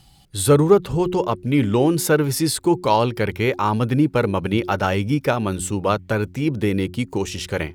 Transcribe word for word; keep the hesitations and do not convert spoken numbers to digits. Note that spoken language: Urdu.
ضرورت ہو تو اپنی لون سروسز کو کال کر کے آمدنی پر مبنی ادائیگی کا منصوبہ ترتیب دینے کی کوشش کریں۔